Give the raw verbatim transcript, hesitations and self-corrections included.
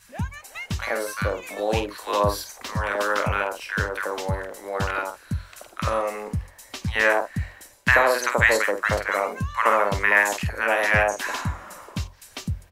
has the loincloths, whatever, I'm not sure if they're worn or not. Um, yeah, that was just the whole thing I put on, put on a match that I had.